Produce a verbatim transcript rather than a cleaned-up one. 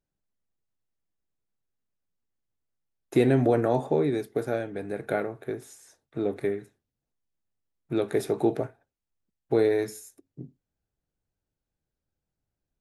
Tienen buen ojo y después saben vender caro, que es lo que, lo que se ocupa. Pues